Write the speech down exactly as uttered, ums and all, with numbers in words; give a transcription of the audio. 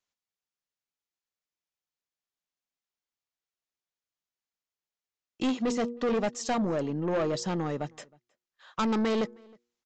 Ihmiset tulivat Samuelin luo ja sanoivat, anna meille